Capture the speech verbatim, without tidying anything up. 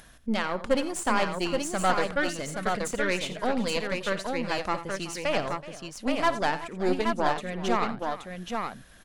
Now, putting aside now, the putting some aside other person some for other consideration person only if the first three hypotheses fail, we have left Reuben, Walter, and John.